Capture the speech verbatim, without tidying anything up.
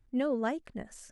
no likeness.